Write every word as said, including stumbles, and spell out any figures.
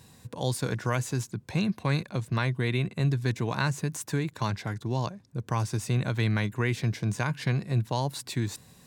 It also addresses the pain point of migrating individual assets to a contract wallet. The processing of a migration transaction involves two steps.